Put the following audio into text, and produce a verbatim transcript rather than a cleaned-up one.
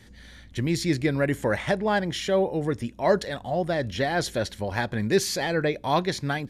Jamisi is getting ready for a headlining show over at the Art and All That Jazz Festival happening this Saturday, August nineteenth.